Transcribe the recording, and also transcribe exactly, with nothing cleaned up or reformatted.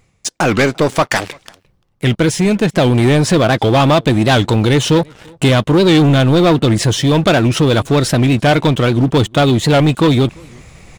Alberto Facal. El presidente estadounidense Barack Obama pedirá al Congreso que apruebe una nueva autorización para el uso de la fuerza militar contra el grupo Estado Islámico y otros